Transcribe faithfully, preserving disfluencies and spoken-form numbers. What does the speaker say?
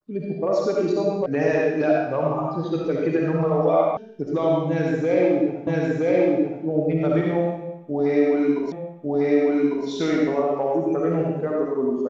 خلاص كده بيصاب. لا لا، ده هم حاطين خطه كده ان هم لو بقى يطلعوا منها ازاي ويحطوها ازاي ويحطوهم مين ما بينهم، والبروفيسور يبقى موجود ما بينهم والكلام ده كله.